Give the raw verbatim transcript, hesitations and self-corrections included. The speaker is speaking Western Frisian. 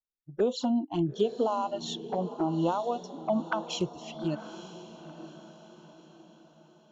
Bussen en jipladers komme nei Ljouwert om aksje te fieren.